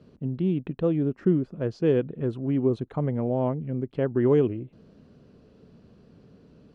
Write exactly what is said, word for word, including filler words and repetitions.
"Indeed, to tell you the truth," I said, as we was a-coming along in the cabrioily,